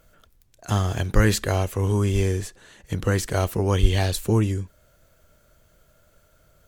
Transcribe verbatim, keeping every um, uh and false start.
Uh, embrace God for who He is. Embrace God for what He has for you.